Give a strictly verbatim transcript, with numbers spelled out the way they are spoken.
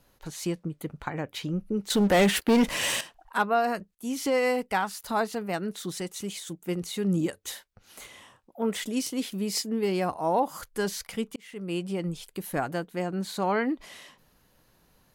passiert mit dem Palatschinken zum Beispiel. Aber diese Gasthäuser werden zusätzlich subventioniert. Und schließlich wissen wir ja auch, dass kritische Medien nicht gefördert werden sollen.